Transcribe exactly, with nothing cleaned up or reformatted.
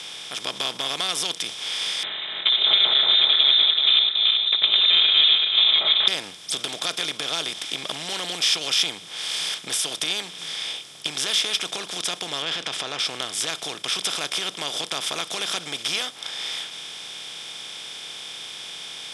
ברמה הזאת. כן, זו דמוקרטיה ליברלית עם המון המון שורשים מסורתיים, עם זה שיש לכל קבוצה פה מערכת הפעלה שונה, זה הכל. פשוט צריך להכיר את מערכות ההפעלה, כל אחד מגיע